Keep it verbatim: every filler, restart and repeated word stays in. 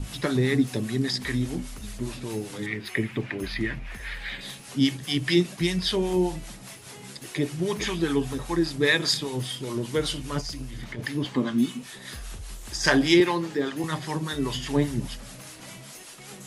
gusta leer y también escribo, incluso he escrito poesía, y, y pi- pienso que muchos de los mejores versos o los versos más significativos para mí salieron de alguna forma en los sueños.